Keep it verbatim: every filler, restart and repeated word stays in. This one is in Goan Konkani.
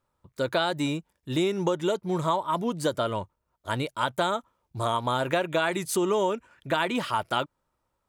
सप्तकाआदीं लेन बदलत म्हूण हांव आबूज जातालों, आनी आतां म्हामार्गार गाडी चलोवन गाडी हाताक